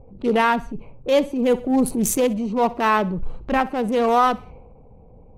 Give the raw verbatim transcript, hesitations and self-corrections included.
tirasse esse recurso e ser deslocado para fazer obra